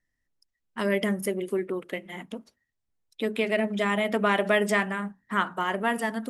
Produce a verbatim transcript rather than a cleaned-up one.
अगर ढंग से बिल्कुल टूर करना है तो। क्योंकि अगर हम जा रहे हैं तो बार बार जाना, हाँ बार बार जाना तो